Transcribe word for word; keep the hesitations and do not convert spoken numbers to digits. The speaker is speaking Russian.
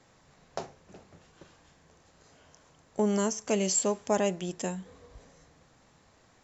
у нас колесо парабита